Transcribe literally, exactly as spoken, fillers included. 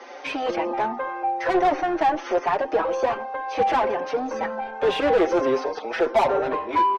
是一盏灯，穿透纷繁复杂的表象，去照亮真相。必须对自己所从事报道的领域